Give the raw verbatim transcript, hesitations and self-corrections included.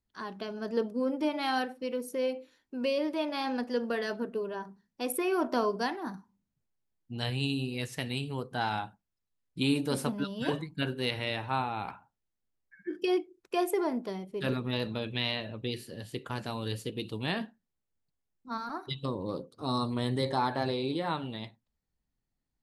आटा मतलब गूंद देना है और फिर उसे बेल देना है, मतलब बड़ा भटूरा। ऐसा ही होता होगा ना? नहीं, ऐसे नहीं होता। यही तो ऐसा सब लोग नहीं है? गलती करते हैं, हाँ। तो कै, कैसे बनता है फिर चलो ये? मैं मैं अभी सिखाता हूँ रेसिपी तुम्हें। हाँ। देखो, अ, मैदे का आटा ले लिया हमने।